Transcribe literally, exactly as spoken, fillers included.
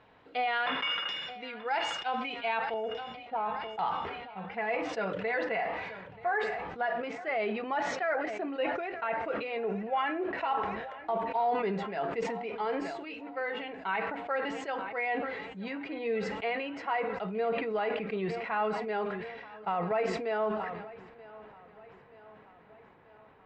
and the rest of the apple propped up. Okay, so there's that. First, let me say, you must start with some liquid. I put in one cup of almond milk. This is the unsweetened version. I prefer the Silk brand. You can use any type of milk you like. You can use cow's milk, uh, rice milk,